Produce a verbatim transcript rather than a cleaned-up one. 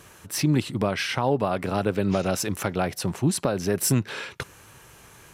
ziemlich überschaubar, gerade wenn wir das im Vergleich zum Fußball setzen.